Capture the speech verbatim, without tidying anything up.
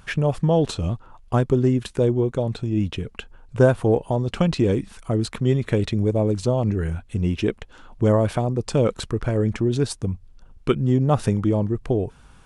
Off Malta, I believed they were gone to Egypt. Therefore, on the twenty-eighth, I was communicating with Alexandria in Egypt, where I found the Turks preparing to resist them, but knew nothing beyond report.